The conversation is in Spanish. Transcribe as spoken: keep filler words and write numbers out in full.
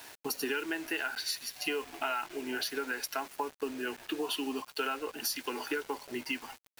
Posteriormente asistió a la Universidad de Stanford, donde obtuvo su doctorado en psicología cognitiva.